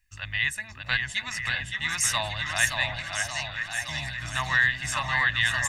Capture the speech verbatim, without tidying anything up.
amazing, but he was good. He was solid. I think. Nowhere. He's still nowhere near this